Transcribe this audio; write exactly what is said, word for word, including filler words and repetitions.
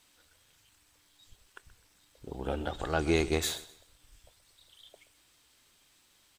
Mudah-mudahan dapat lagi ya guys.